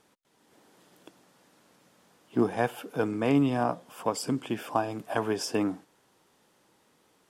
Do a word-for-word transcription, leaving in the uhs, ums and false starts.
You have a mania for simplifying everything.